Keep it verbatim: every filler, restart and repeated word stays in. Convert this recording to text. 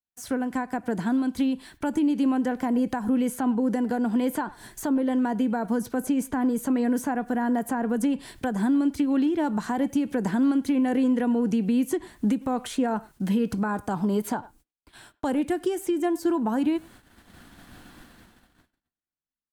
श्रीलङ्काका प्रधानमन्त्री प्रतिनिधिमण्डलका नेताहरूले सम्बोधन गर्नुहुनेछ। सम्मेलनमा दिवाभोजपछि स्थानीय समयअनुसार अपराह्न चार बजे प्रधानमन्त्री ओली र भारतीय प्रधानमन्त्री नरेन्द्र मोदी बीच द्विपक्षीय भेटवार्ता हुनेछ। पर्यटकीय सिजन सुरु भइरहे